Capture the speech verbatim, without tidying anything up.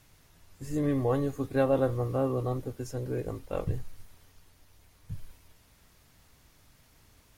Ese mismo año fue creada la Hermandad de Donantes de Sangre de Cantabria.